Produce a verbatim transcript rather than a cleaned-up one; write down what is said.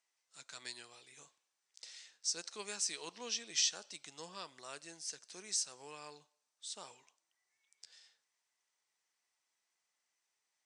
a kameňovali ho. Svedkovia si odložili šaty k nohám mládenca, ktorý sa volal Saul.